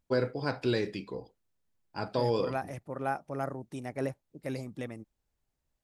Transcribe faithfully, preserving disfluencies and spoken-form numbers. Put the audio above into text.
cuerpos atléticos, a Es por todos. la, es por la, por la rutina que les, que les implementan.